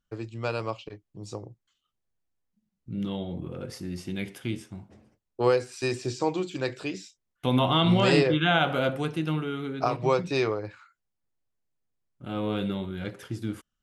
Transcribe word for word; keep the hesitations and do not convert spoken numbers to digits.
avait du mal à marcher, il me semble. Non, bah, c'est c'est une actrice, hein. Ouais, c'est c'est sans doute une actrice, Pendant un mois, elle mais était là à, à boiter dans le, dans à le contenu. boiter, ouais. Ah ouais, non, mais actrice de fou.